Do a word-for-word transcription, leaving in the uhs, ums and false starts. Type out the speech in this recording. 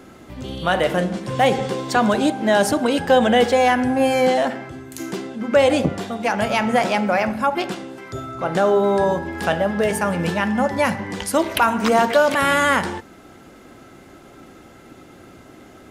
Mà để phần đây cho một ít xúc một ít cơm vào đây cho em búp bê đi, không kẹo nữa em dậy em đói em khóc ấy. Còn đâu phần em búp bê xong thì mình ăn nốt nha. Xúc bằng thìa cơ mà.